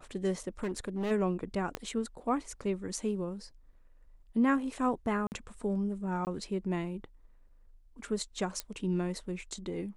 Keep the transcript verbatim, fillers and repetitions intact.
After this, the prince could no longer doubt that she was quite as clever as he was, and now he felt bound to perform the vow that he had made, which was just what he most wished to do.